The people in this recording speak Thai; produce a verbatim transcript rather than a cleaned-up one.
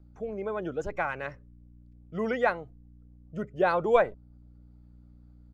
พรุ่งนี้ไม่วันหยุดราชการนะรู้หรือยังหยุดยาวด้วย